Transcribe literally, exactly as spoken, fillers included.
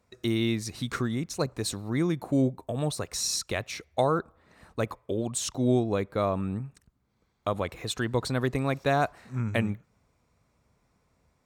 is he creates like this really cool, almost like sketch art, like old school, like um, of like history books and everything like that, mm-hmm. and